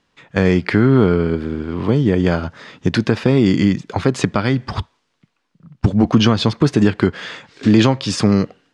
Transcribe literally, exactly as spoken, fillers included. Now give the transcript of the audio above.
heu et que, heu, ouais, il y a il y a il y a tout à fait et et en fait, c'est pareil pour pour beaucoup de gens à Sciences Po. C'est-à-dire que les gens qui sont